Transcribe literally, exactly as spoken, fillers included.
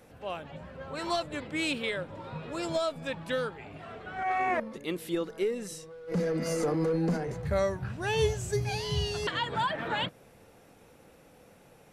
Fun. We love to be here. We love the Derby. The infield is crazy. I love French.